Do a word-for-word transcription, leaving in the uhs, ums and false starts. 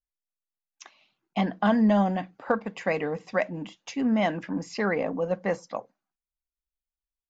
An unknown perpetrator threatened two men from Syria with a pistol.